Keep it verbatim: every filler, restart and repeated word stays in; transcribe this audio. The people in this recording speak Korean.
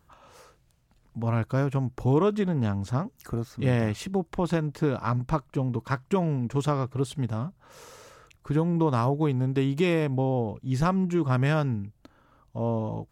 뭐랄까요? 좀 벌어지는 양상? 그렇습니다. 예, 십오 퍼센트 안팎 정도, 각종 조사가 그렇습니다. 그 정도 나오고 있는데, 이게 뭐, 이, 삼 주 가면, 어,